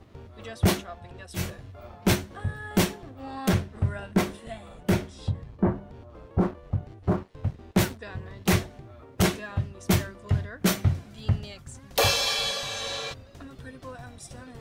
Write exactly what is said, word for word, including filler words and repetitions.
We just went shopping yesterday. I want revenge. Got an idea. Got any spare glitter? The next day. I'm a pretty boy, I'm stunning.